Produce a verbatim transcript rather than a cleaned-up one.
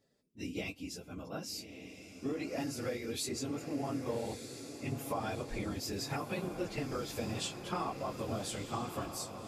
The Yankees of M L S. Rudy ends the regular season with one goal in five appearances, helping the Timbers finish top of the Western Conference.